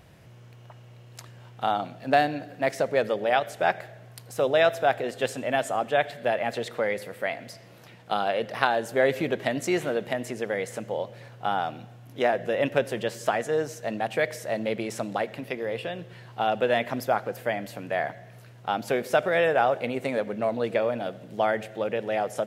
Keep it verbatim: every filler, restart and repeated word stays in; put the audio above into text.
Um, and then next up, we have the layout spec. So layout spec is just an N S object that answers queries for frames. Uh, it has very few dependencies, and the dependencies are very simple. Um, yeah, the inputs are just sizes and metrics and maybe some light configuration, uh, but then it comes back with frames from there. Um, so we've separated out anything that would normally go in a large bloated layout subset